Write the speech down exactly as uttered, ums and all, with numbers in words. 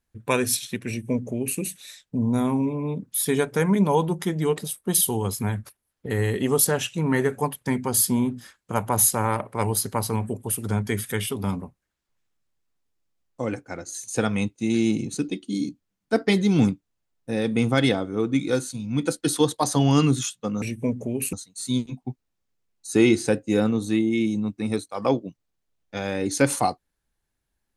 para esses tipos de concursos não seja até menor do que de outras pessoas, né? É, e você acha que, em média, quanto tempo assim para passar, para você passar num concurso grande ter que ficar estudando? Olha, cara, sinceramente, você tem que. Depende muito. É bem variável. Eu digo assim, muitas pessoas passam anos estudando, De concurso, assim, cinco, seis, sete anos e não tem resultado algum. É, isso é fato.